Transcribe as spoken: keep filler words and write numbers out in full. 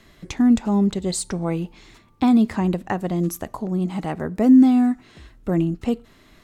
returned home to destroy any kind of evidence that Colleen had ever been there, burning pictures.